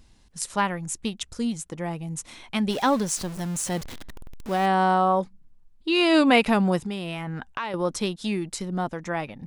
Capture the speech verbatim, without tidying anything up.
This flattering speech pleased the dragons, and the eldest of them said, "Well, you may come with me, and I will take you to the mother dragon."